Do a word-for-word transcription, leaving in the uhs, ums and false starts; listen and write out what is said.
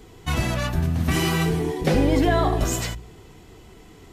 He's lost.